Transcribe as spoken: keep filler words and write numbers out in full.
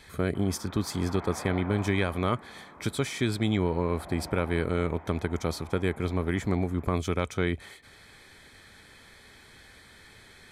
w instytucji z dotacjami będzie jawna. Czy coś się zmieniło w tej sprawie od tamtego czasu? Wtedy jak rozmawialiśmy, mówił pan, że raczej